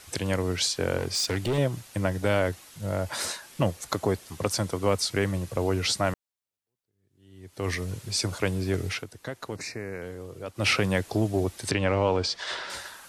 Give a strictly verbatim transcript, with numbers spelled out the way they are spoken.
тренируешься с Сергеем, иногда ну, в какой-то там процентов двадцать времени проводишь с нами и тоже синхронизируешь это. Как вообще отношение к клубу? Вот ты тренировалась